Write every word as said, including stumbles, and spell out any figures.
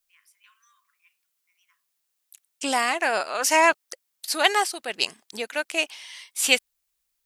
Claro, o sea, suena súper bien. Yo creo que si